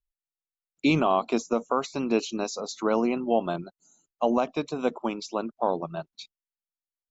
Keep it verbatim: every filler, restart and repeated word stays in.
Enoch is the first Indigenous Australian woman elected to the Queensland Parliament.